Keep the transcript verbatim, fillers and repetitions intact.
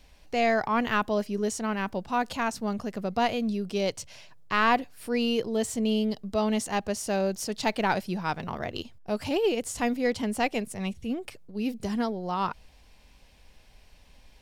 there on Apple. If you listen on Apple Podcasts, one click of a button, you get ad-free listening bonus episodes. So check it out if you haven't already. Okay, it's time for your ten seconds. And I think we've done a lot.